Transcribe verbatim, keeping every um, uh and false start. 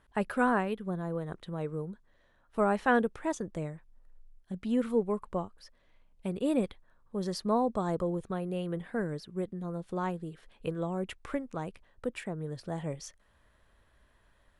I cried when I went up to my room, for I found a present there, a beautiful workbox, and in it was a small Bible with my name and hers written on a fly-leaf in large print-like but tremulous letters.